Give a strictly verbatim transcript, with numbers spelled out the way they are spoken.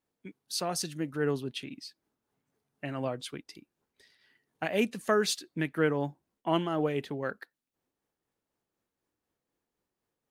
sausage McGriddles with cheese and a large sweet tea. I ate the first McGriddle on my way to work.